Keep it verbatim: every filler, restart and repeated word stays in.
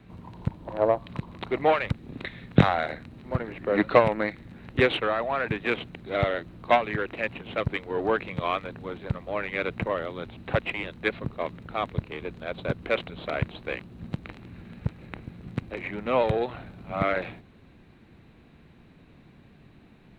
Hello? Good morning. Hi. Good morning, Mister President. You called me? Yes, sir. I wanted to just uh, call to your attention something we're working on that was in a morning editorial that's touchy and difficult and complicated, and that's that pesticides thing. As you know, uh,